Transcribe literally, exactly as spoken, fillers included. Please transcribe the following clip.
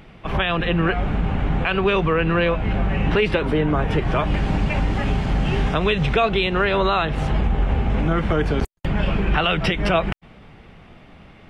I found in Re and Wilbur in real. Please don't be in my TikTok. I'm with Goggy in real life. No photos. Hello TikTok.